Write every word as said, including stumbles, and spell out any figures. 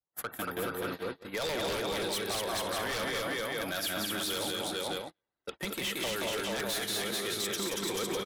Frickman wood. The yellow wood is Palo Alto, and that's from Brazil. The pinkish color is tulip wood.